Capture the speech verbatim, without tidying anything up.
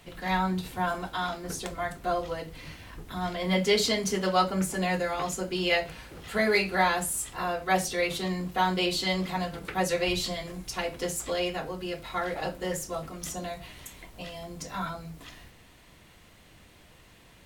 ground from um, Mister Mark Bellwood. Um, in addition to the Welcome Center, there will also be a prairie grass uh, restoration foundation, kind of a preservation type display that will be a part of this Welcome Center. And um,